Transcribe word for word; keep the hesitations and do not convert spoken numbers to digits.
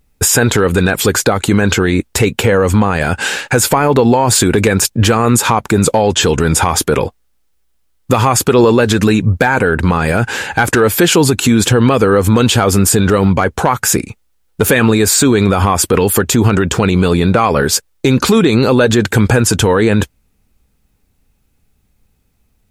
The center of the Netflix documentary, Take Care of Maya, has filed a lawsuit against Johns Hopkins All Children's Hospital. The hospital allegedly battered Maya after officials accused her mother of Munchausen syndrome by proxy. The family is suing the hospital for two hundred twenty million dollars, including alleged compensatory and